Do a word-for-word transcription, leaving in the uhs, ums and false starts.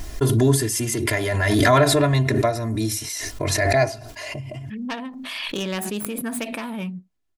Los buses sí se callan ahí. Ahora solamente pasan bicis, por si acaso. Y las bicis no se caen.